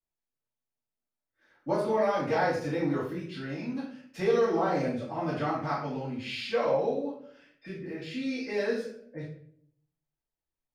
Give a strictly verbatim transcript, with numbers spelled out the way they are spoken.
What's going on, guys? Today we are featuring Taylor Lyons on the John Papaloni Show. She is a